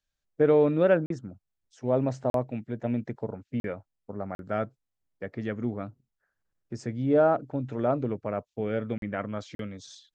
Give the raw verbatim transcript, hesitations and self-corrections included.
Pero no era el mismo. Su alma estaba completamente corrompida por la maldad de aquella bruja que seguía controlándolo para poder dominar naciones